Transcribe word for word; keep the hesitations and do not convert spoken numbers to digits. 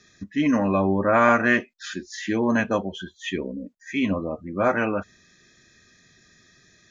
Continuo a lavorare sezione dopo sezione fino ad arrivare alla fine.